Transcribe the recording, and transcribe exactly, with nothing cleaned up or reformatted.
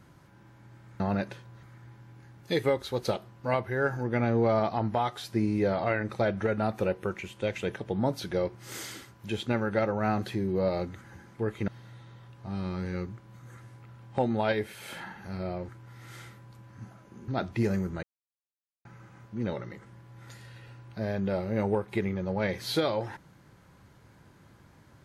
on it. Hey folks, what's up? Rob here. We're going to uh, unbox the uh, Ironclad Dreadnought that I purchased actually a couple months ago. Just never got around to uh, working on uh, you know, home life. Uh, not dealing with my, you know what I mean, and uh, you know, work getting in the way. So